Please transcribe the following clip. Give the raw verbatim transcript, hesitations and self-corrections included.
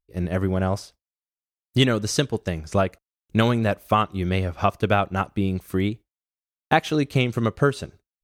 and everyone else. You know, the simple things like knowing that font you may have huffed about not being free actually came from a person